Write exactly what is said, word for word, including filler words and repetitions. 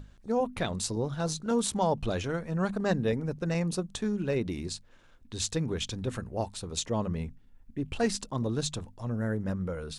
Your council has no small pleasure in recommending that the names of two ladies, distinguished in different walks of astronomy, be placed on the list of honorary members.